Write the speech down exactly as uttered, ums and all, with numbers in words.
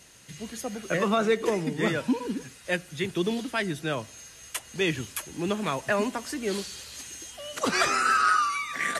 Porque sabor... É, é pra fazer como? E aí, ó. É, gente, todo mundo faz isso, né, ó. Beijo, normal. Ela não tá conseguindo.